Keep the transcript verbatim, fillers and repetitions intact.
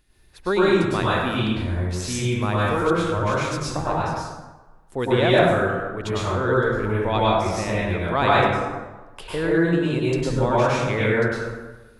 Spring to my feet, and I received my first Martian supplies. For the effort which on earth would have brought me standing upright, carried me into the Martian air